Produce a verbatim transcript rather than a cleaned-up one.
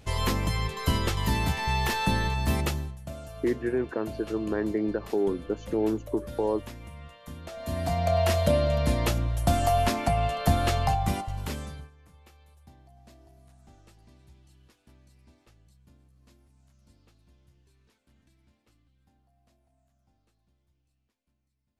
He didn't consider mending the hole. The stones could fall.